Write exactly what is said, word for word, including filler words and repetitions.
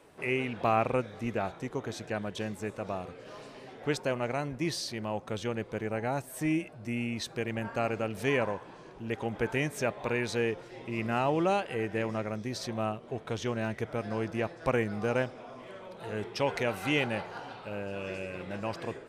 e il bar didattico che si chiama Gen Z Bar. Questa è una grandissima occasione per i ragazzi di sperimentare dal vero le competenze apprese in aula ed è una grandissima occasione anche per noi di apprendere eh, ciò che avviene eh, nel nostro